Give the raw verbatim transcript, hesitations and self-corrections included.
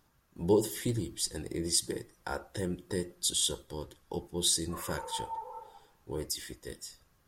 Both Philip and Elizabeth attempted to support opposing factions were defeated.